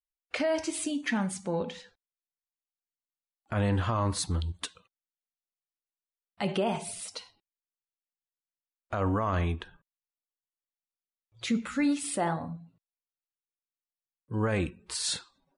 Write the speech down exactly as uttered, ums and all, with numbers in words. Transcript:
Courtesy transport. An enhancement. A guest. A ride. To pre-sell. Rates.